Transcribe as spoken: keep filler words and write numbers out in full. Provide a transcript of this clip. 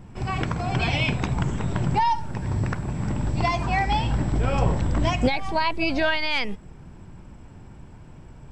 You guys join in. Go! You guys hear me? No. Next, Next lap you join in.